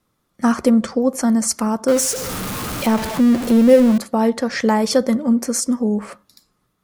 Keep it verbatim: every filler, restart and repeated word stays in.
Nach dem Tod seines Vaters erbten Emil und Walter Schleicher den untersten Hof.